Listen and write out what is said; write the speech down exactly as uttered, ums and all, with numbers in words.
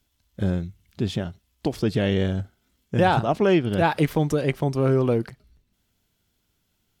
Uh, dus ja, tof dat jij uh, ja. gaat afleveren. Ja, ik vond, uh, ik vond het wel heel leuk.